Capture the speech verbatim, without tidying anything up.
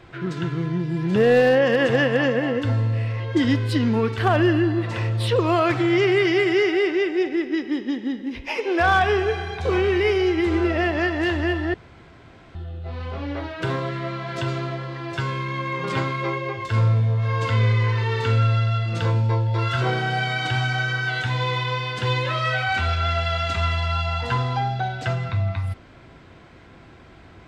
내 잊지 못할 추억이 날 울리네.